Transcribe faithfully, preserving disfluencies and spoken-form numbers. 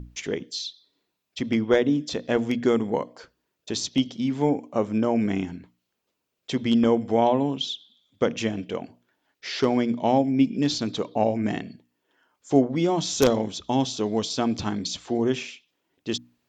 straits, to be ready to every good work, to speak evil of no man, to be no brawlers, but gentle, showing all meekness unto all men. For we ourselves also were sometimes foolish,